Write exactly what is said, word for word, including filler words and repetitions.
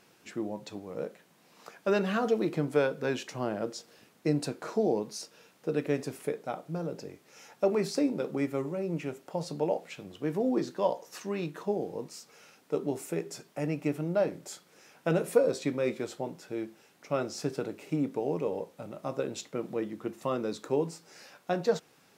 which we want to work. And then how do we convert those triads into chords that are going to fit that melody? And we've seen that we've a range of possible options. We've always got three chords that will fit any given note. And at first you may just want to try and sit at a keyboard or another instrument where you could find those chords and just